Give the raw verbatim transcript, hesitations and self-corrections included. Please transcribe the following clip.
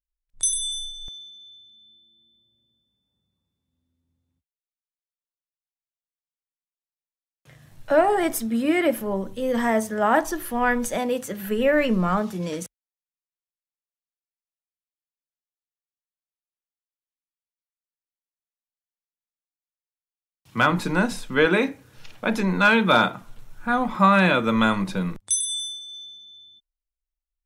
Oh, it's beautiful. It has lots of farms and it's very mountainous. Mountainous? Really? I didn't know that. How high are the mountains?